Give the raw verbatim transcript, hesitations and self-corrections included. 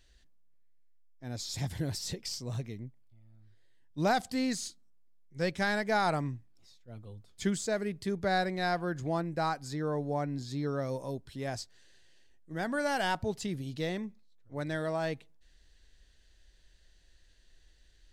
and a seven oh six slugging. Yeah. Lefties, they kind of got him. He struggled. two seventy-two batting average, one point oh one oh O P S. Remember that Apple T V game when they were like,